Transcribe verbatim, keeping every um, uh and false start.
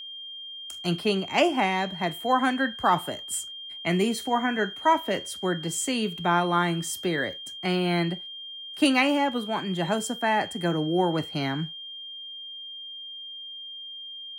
And King Ahab had four hundred prophets, and these four hundred prophets were deceived by a lying spirit. And King Ahab was wanting Jehoshaphat to go to war with him.